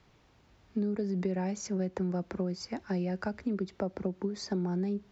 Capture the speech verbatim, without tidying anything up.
Ну разбирайся в этом вопросе, а я как-нибудь попробую сама найти.